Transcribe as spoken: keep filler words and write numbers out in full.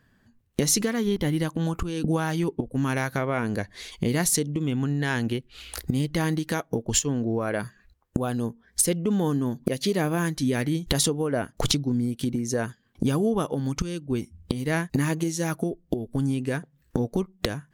Yasigala yeetalira ku mutwe gwayo okumala akabanga era Sseddume munnange n'etandika okusunguwala. Wano Sseddume ono yakiraba nti yali tasobola kukigumiikiriza. Yawuuba omutwe gwe era n'agezaako okunyiga, okutta